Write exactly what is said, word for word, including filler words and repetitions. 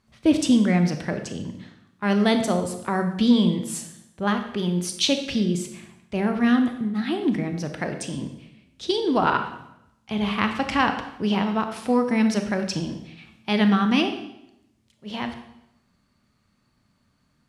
fifteen grams of protein. Our lentils, our beans, black beans, chickpeas, they're around nine grams of protein. Quinoa, at a half a cup, we have about four grams of protein. Edamame, we have